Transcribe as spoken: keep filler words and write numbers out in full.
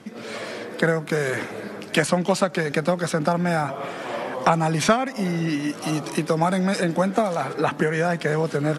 Creo que, que son cosas que, que tengo que sentarme a, a analizar y, y, y tomar en, en cuenta las, las prioridades que debo tener.